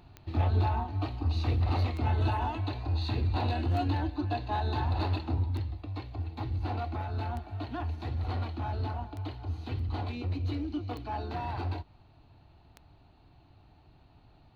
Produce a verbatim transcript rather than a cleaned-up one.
kala, shake kala, shake kala na kuta kala, sarapala na sarapala, shake bibi chindu to kala.